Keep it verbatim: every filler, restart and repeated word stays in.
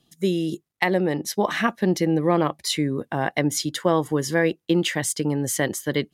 the elements, what happened in the run-up to uh, M C twelve was very interesting in the sense that it